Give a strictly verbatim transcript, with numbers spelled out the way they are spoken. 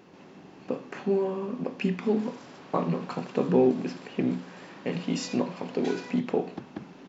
But poor but people are not comfortable with him and he's not comfortable with people.